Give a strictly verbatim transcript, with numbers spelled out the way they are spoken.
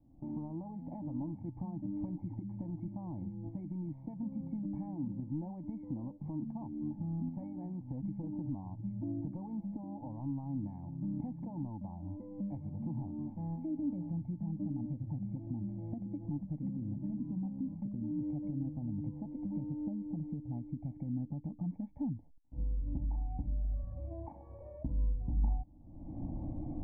For our lowest ever monthly price of twenty-six seventy-five, saving you seventy-two pounds with no additional upfront costs. Sale ends thirty-first of March. So go in store or online now. Tesco Mobile. Every little helps. Saving based on two pounds per month over thirty-six months. thirty-six month credit agreement. twenty-four month lease agreement with Tesco Mobile Limited. Subject to status. Save policy applies. See tesco mobile dot com slash terms.